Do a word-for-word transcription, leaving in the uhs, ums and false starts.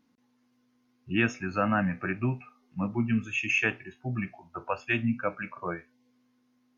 Если за нами придут, мы будем защищать Республику до последней капли крови.